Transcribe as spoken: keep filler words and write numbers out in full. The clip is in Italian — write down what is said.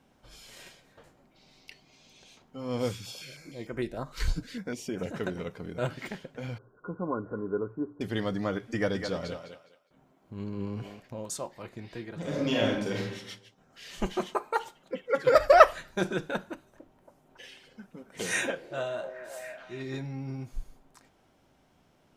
Uh, Hai capito? Eh sì, l'ho capito, l'ho capito. Okay. Uh, cosa mangiano i velocisti prima di, di gareggiare? Di gareggiare. Mm, non lo so, qualche integratore. Niente. Okay. Uh, ehm...